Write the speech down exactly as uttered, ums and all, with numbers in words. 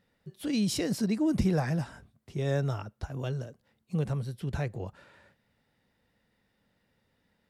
最现实的一个问题来了，天哪，台湾人，因为他们是住泰国，